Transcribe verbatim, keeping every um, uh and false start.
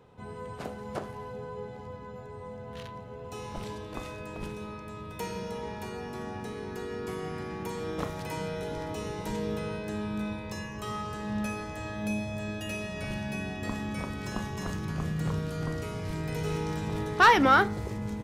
Hi, Ma.